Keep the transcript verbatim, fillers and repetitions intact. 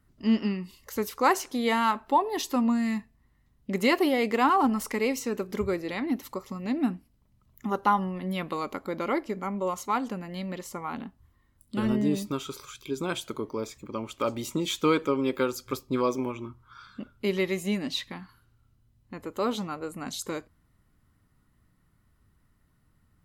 Mm-mm. Кстати, в классике я помню, что мы... Где-то я играла, но, скорее всего, это в другой деревне, это в Кохланыме. Вот там не было такой дороги, там был асфальт, и на ней мы рисовали. Я но... надеюсь, наши слушатели знают, что такое классика, потому что объяснить, что это, мне кажется, просто невозможно. Или резиночка. Это тоже надо знать, что это.